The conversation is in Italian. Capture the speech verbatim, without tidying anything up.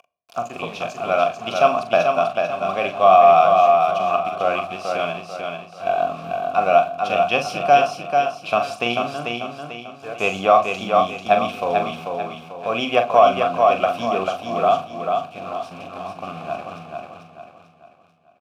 Approccia. Allora, diciamo, aspetta, aspetta, magari qua facciamo una piccola riflessione. Um, allora, c'è Jessica Chastain per gli occhi di Tammy Faye, Olivia Colman per La figlia oscura, che non ho nominato.